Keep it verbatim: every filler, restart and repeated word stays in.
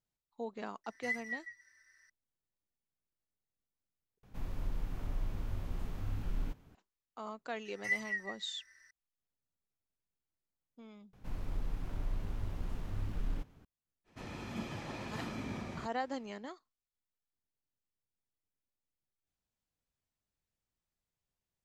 हो गया, अब क्या करना है? आ, कर लिया मैंने हैंड वॉश। हम्म। ह- हरा धनिया ना?